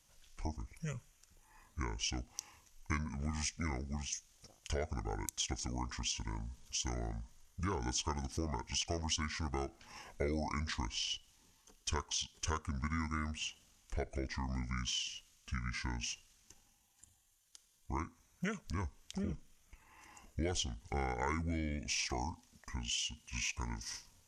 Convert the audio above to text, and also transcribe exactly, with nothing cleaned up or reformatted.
Perfect. Yeah. Yeah, so, and we're just, you know, we're just talking about it, stuff that we're interested in. So, um, yeah, that's kind of the format. Just conversation about our interests. Tech, tech and video games, pop culture, movies, T V shows. Right? Yeah. Yeah, cool. Yeah. Well, awesome. Uh, I will start, because it just kind of